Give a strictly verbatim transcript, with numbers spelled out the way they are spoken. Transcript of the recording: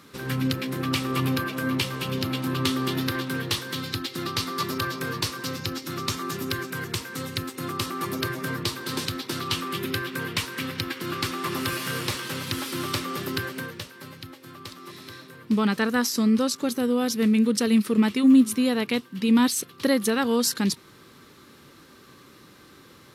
Bona tarda, són dos quarts de dues. Benvinguts a l'informatiu migdia d'aquest dimarts tretze d'agost, que ens